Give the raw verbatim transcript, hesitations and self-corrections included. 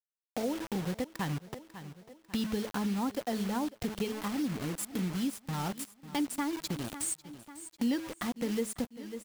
all over the country. People are not allowed to kill animals in these parks and sanctuaries. Look at the list of